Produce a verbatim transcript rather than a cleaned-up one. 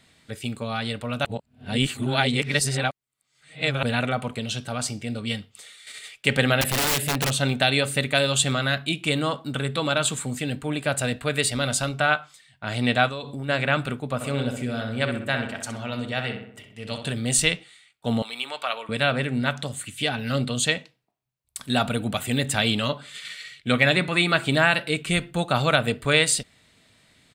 cinco ayer por la tarde. Ahí, ayer crees era revelarla porque no se estaba sintiendo bien. Que permanecerá en el centro sanitario cerca de dos semanas y que no retomará sus funciones públicas hasta después de Semana Santa, ha generado una gran preocupación en la ciudadanía británica. Estamos hablando ya de, de, de dos o tres meses como mínimo para volver a ver un acto oficial, ¿no? Entonces, la preocupación está ahí, ¿no? Lo que nadie podía imaginar es que pocas horas después